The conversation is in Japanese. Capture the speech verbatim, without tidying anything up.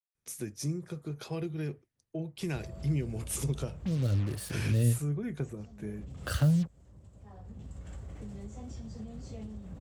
つって人格が変わるぐらい大きな意味を持つのがそうなんですよね。すごい数あって。